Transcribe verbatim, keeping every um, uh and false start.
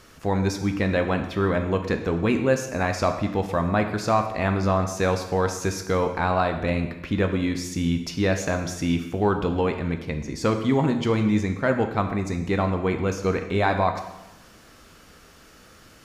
From this weekend, I went through and looked at the wait list, and I saw people from Microsoft, Amazon, Salesforce, Cisco, Ally Bank, P W C, T S M C, Ford, Deloitte, and McKinsey. So if you want to join these incredible companies and get on the wait list, go to A I box